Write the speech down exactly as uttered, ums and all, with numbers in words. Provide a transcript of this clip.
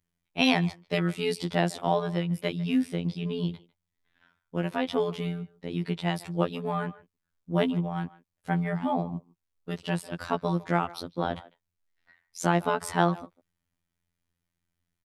And they refuse to test all the things that you think you need. What if I told you that you could test what you want, when you want, from your home, with just a couple of drops of blood? Cyfox Health